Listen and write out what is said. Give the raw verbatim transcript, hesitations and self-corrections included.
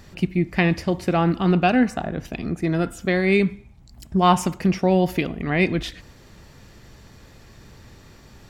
keep you kind of tilted on, on the better side of things. You know, that's very loss of control feeling, right? Which